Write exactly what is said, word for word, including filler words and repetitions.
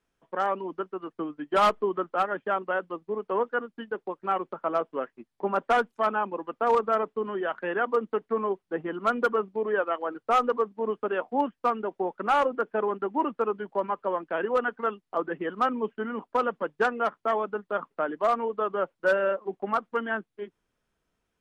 فرانو دلته د سبزیجاتو دلته هغه شیان باید مزګورو ته وکړل شي د کوکنارو څخه خلاص واخلي. کومه تاسفانه مربوطه وزارتونو یا خیریه بنسټونو د هلمند د مزګورو یا د افغانستان د مزګورو سره خصوصا د کوکنارو د کروندګرو سره دوی کومک او همکاري ونه کړل او د هلمند مسؤلین خپل په جنګ اخته و. دلته طالبانو د حکومت په میانځ کې